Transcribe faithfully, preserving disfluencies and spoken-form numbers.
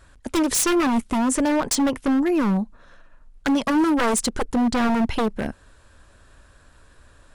I think of so many things and I want to make them real, and the only way is to put them down on paper.